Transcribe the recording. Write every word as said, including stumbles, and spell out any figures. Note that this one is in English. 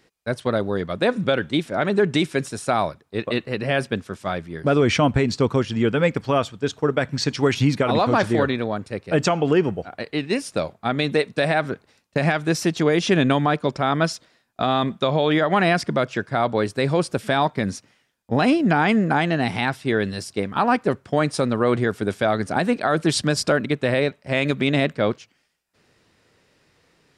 That's what I worry about. They have a better defense. I mean, their defense is solid. It, it it has been for five years. By the way, Sean Payton's still coach of the year. They make the playoffs with this quarterbacking situation. He's got to be coach of the year. I love my forty to one ticket. It's unbelievable. Uh, it is, though. I mean, they, to have to have this situation and no Michael Thomas um, the whole year. I want to ask about your Cowboys. They host the Falcons. Laying nine, nine and a half here in this game. I like the points on the road here for the Falcons. I think Arthur Smith's starting to get the hang of being a head coach.